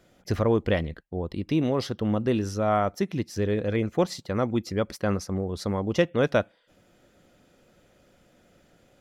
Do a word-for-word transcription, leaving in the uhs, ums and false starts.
цифровой пряник. Вот. И ты можешь эту модель зациклить, зареинфорсить, она будет тебя постоянно само, самообучать, но это